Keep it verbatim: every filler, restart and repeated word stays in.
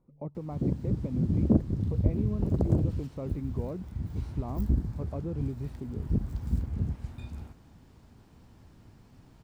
automatic death penalty for anyone accused of insulting God, Islam, or other religious figures.